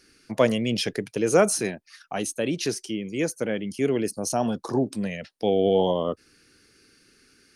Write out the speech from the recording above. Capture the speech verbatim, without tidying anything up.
компания меньшей капитализации, а исторически инвесторы ориентировались на самые крупные по